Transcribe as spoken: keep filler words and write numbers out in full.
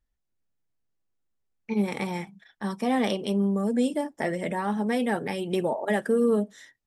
À, à, ờ, cái đó là em em mới biết á, tại vì hồi đó mấy đợt này đi bộ là cứ